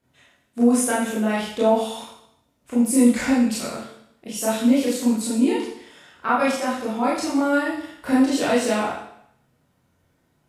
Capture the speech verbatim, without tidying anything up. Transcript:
wo es dann vielleicht doch funktionieren könnte. Ich sage nicht, es funktioniert, aber ich dachte, heute mal könnte ich euch ja